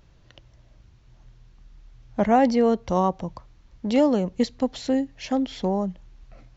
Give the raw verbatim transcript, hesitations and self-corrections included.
радио тапок делаем из попсы шансон